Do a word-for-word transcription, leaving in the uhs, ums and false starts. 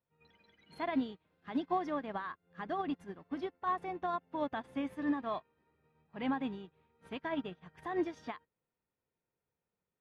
さらにカニ工場では稼働率 ろくじゅっパーセント アップを達成するなど、これまでに世界でひゃくさんじゅっしゃ、